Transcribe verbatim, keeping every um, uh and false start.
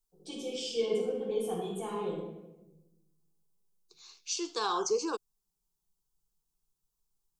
这件事就会特别想念家人。是的，我觉得这种